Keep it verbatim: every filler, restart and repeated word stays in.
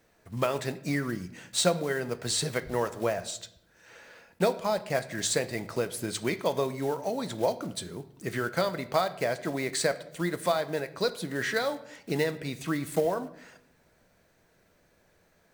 Mountain Erie, somewhere in the Pacific Northwest. No podcasters sent in clips this week, although you are always welcome to. If you're a comedy podcaster, we accept three to five minute clips of your show in M P three form.